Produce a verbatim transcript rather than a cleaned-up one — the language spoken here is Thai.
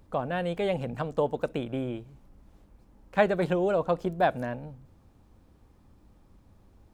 ก่อนหน้านี้ก็ยังเห็นทำตัวปกติดีใครจะไปรู้หรอกเขาคิดแบบนั้น